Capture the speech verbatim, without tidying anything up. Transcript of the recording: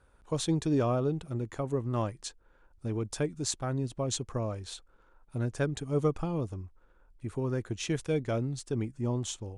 Crossing to the island under cover of night, they would take the Spaniards by surprise and attempt to overpower them before they could shift their guns to meet the onslaught.